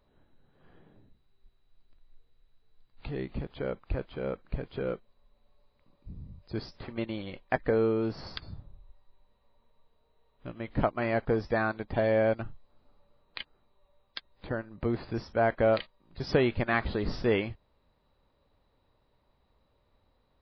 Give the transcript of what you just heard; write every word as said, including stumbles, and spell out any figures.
Okay, catch up, catch up, catch up. Just too many echoes. Let me cut my echoes down to ten. Turn, boost this back up, just so you can actually see.